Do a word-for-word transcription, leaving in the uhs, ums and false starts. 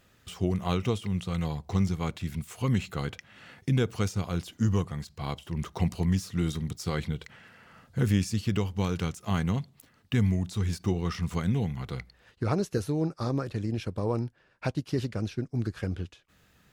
des hohen Alters und seiner konservativen Frömmigkeit in der Presse als Übergangspapst und Kompromisslösung bezeichnet, erwies sich jedoch bald als einer, der Mut zur historischen Veränderung hatte. Johannes, der Sohn armer italienischer Bauern, hat die Kirche ganz schön umgekrempelt.